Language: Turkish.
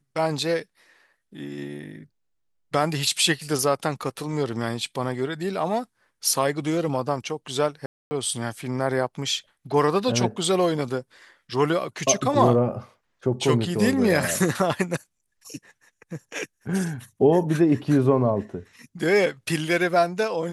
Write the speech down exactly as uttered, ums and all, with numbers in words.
Bence e, ben de hiçbir şekilde zaten katılmıyorum, yani hiç bana göre değil ama saygı duyuyorum, adam çok güzel, helal olsun yani, filmler yapmış. Gora'da da çok Evet. güzel oynadı. Rolü küçük ama Gora çok çok iyi komik değil orada mi ya? ya. Aynen. O bir de iki yüz on altı. Değil mi? Pilleri bende,